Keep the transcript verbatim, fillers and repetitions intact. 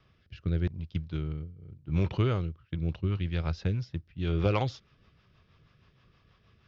puisqu'on avait une équipe de, de Montreux, hein, de Montreux, Rivière-à-Sens, et puis euh, Valence.